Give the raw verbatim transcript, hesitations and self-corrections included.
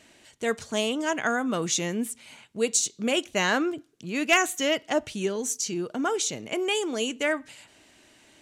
They're playing on our emotions, which make them, you guessed it, appeals to emotion. And namely, they're